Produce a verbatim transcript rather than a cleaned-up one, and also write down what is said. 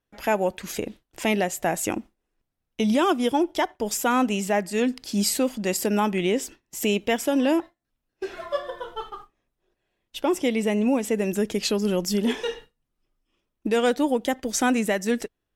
après avoir tout fait. Fin de la citation. Il y a environ quatre pour cent des adultes qui souffrent de somnambulisme. Ces personnes-là... Je pense que les animaux essaient de me dire quelque chose aujourd'hui, là. De retour aux quatre pour cent des adultes